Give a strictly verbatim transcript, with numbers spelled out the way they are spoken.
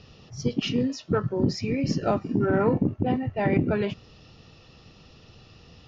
Sitchins proposed series of rogue planetary collisions.